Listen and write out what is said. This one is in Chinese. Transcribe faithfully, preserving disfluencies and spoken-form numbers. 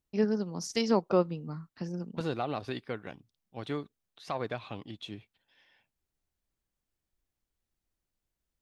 一个是什么？是一首歌名吗？还是什么？不是，朗朗是一个人，我就稍微的哼一句。